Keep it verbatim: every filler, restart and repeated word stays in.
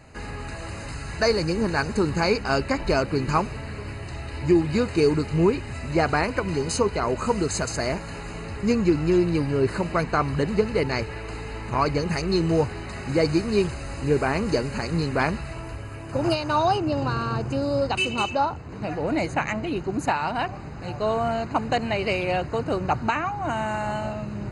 Đây là những hình ảnh thường thấy ở các chợ truyền thống. Dù dưa kiệu được muối và bán trong những xô chậu không được sạch sẽ, nhưng dường như nhiều người không quan tâm đến vấn đề này. Họ vẫn thản nhiên mua, và dĩ nhiên người bán vẫn thản nhiên bán. Cũng nghe nói nhưng mà chưa gặp trường hợp đó. Thời buổi này sao ăn cái gì cũng sợ hết. Thì cô thông tin này thì cô thường đọc báo